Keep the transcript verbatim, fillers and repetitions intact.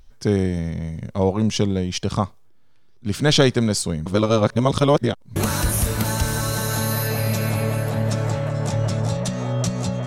את ההורים של אשתך, לפני שהייתם נשואים, ולרק נמל חלוטיה.